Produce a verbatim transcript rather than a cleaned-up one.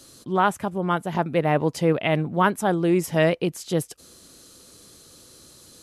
Last couple of months I haven't been able to, and once I lose her, it's just